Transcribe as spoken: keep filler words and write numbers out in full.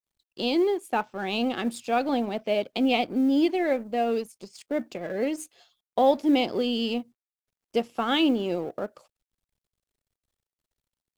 in suffering, I'm struggling with it, and yet neither of those descriptors ultimately define you or